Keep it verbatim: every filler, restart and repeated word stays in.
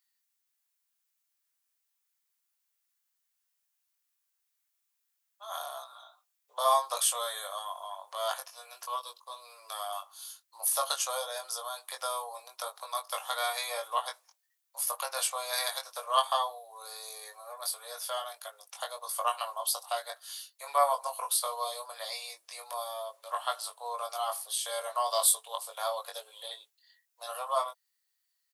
آه، بقى عندك شوية اه اه بقى حتة ان انت برضه تكون آه، مفتقد شوية لأيام زمان كده، وان انت تكون اكتر حاجة هي الواحد مفتقدها شوية هي حتة الراحة ومن غير مسؤوليات. فعلا كانت حاجة بتفرحنا من أبسط حاجة. يوم بقى ما بنخرج سوا، يوم العيد، يوم ما بنروح حجز كورة، نلعب في الشارع، نقعد على السطوح في الهوا كده بالليل من غير بقى